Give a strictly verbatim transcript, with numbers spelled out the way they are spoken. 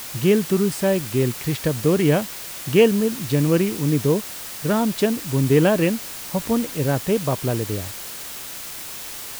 ᱜᱮᱞᱛᱩᱨᱩᱭᱥᱟᱭ ᱜᱮᱞ ᱠᱷᱨᱤᱥᱴᱟᱵᱫᱚ ᱨᱮᱭᱟᱜ ᱜᱮᱞᱢᱤᱛ ᱡᱟᱱᱩᱣᱟᱨᱤ ᱩᱱᱤ ᱫᱚ ᱨᱟᱢᱪᱟᱸᱫᱽ ᱵᱩᱱᱫᱮᱞᱟ ᱨᱮᱱ ᱦᱚᱯᱚᱱ ᱮᱨᱟᱛᱮ ᱵᱟᱯᱞᱟ ᱞᱮᱫᱮᱭᱟ ᱾